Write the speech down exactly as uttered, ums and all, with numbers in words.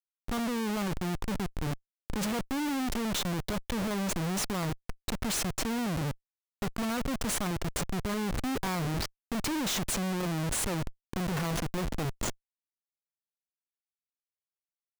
Under arriving to Brooklyn, it had been the intention of Doctor Holmes and his wife to proceed to London, but Margaret decided to delay a few hours until the ships in New Orleans safe in behalf of their fleets.